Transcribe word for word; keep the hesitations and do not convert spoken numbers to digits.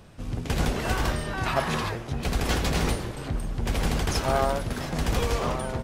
답이지. 사